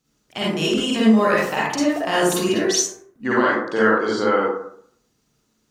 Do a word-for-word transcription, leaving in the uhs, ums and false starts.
And maybe even more effective as leaders? You're right. There is a